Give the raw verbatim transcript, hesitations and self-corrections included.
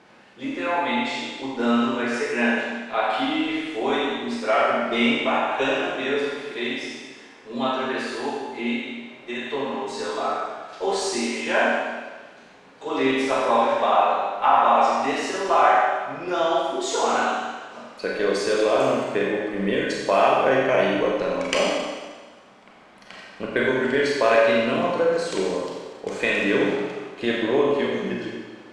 literalmente o dano vai ser grande. Aqui foi um estrago bem bacana mesmo que fez. Um atravessou e detonou o celular. Ou seja, coletes à prova de bala à base de celular não funciona. Isso aqui é o celular, não pegou o primeiro disparo, aí caiu a tampa. Não pegou o primeiro disparo, aqui ele não atravessou, ofendeu, quebrou aqui o vidro.